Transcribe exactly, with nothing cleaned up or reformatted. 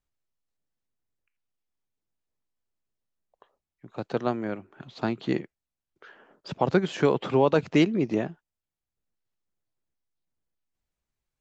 Yok, hatırlamıyorum. Sanki Spartaküs şu Truva'daki değil miydi ya?